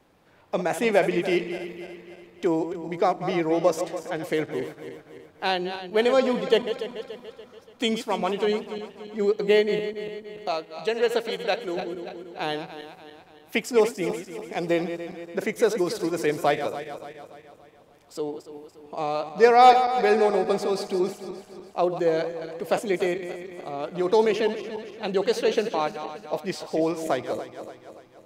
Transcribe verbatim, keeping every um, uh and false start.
a massive ability to become, be robust and fail-proof. And whenever you detect things from monitoring, you again it, uh, generates a feedback loop and fix those things, and then the fixes goes through the same cycle. So uh, there are well-known open source tools out there to facilitate uh, the automation and the orchestration part of this whole cycle.